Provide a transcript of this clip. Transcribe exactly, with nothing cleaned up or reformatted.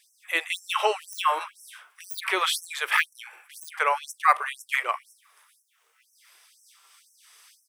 And in the whole realm, miraculous things have happened that all these properties paid off.